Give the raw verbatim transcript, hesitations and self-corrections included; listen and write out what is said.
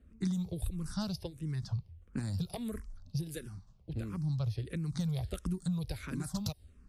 اللي من خارج تنظيماتهم. الأمر زلزلهم وتعبهم برشا، لأنهم كانوا يعتقدوا أنه تحالفهم